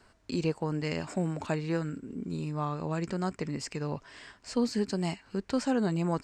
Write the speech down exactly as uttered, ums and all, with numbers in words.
入れ込んで本も借りるようには割となってるんですけど、そうするとね、フットサルの荷物